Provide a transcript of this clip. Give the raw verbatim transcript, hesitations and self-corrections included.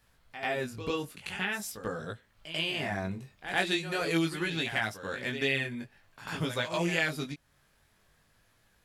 as both Casper and actually no, it was originally Casper, and then I was like, oh yeah, so the